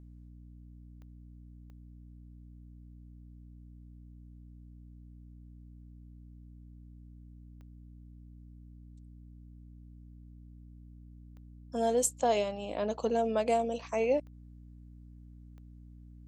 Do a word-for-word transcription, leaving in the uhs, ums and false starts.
انا لسه يعني انا كل ما اجي اعمل حاجه